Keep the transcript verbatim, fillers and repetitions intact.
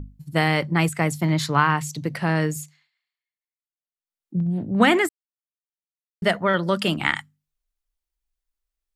that nice guys finish last, because when is that we're looking at?